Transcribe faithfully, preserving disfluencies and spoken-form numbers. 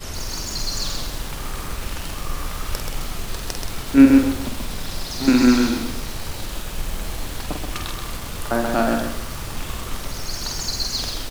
うんうんはいはい